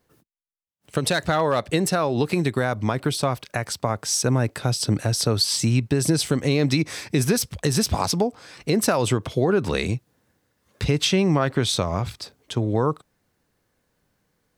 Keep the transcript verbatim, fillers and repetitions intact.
From Tech Power Up, Intel looking to grab Microsoft Xbox semi-custom S O C business from A M D. Is this is this possible? Intel is reportedly pitching Microsoft to work